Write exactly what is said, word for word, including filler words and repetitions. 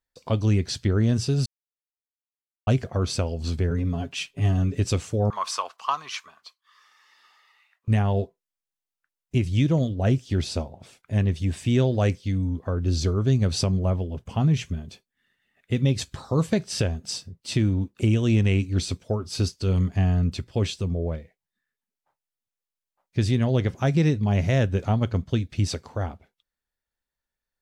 ugly experiences like ourselves very much, and it's a form of self-punishment. Now, if you don't like yourself, and if you feel like you are deserving of some level of punishment, it makes perfect sense to alienate your support system and to push them away. Because, you know, like if I get it in my head that I'm a complete piece of crap,